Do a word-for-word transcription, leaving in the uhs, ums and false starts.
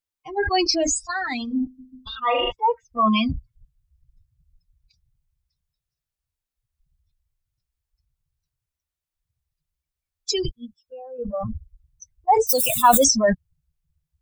And we're going to assign highest exponent to each variable. Let's look at how this works.